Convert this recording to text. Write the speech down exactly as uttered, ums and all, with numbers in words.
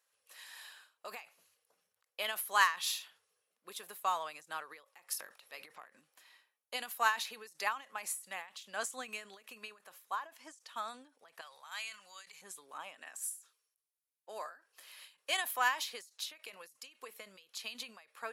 Okay. In a flash, which of the following is not a real excerpt? Beg your pardon. In a flash, he was down at my snatch, nuzzling in, licking me with the flat of his tongue like a lion would his lioness. Or, in a flash, his chicken was deep within me, changing my protein